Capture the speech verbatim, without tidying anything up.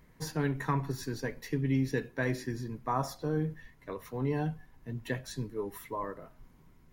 It also encompasses activities at bases in Barstow, California and Jacksonville, Florida.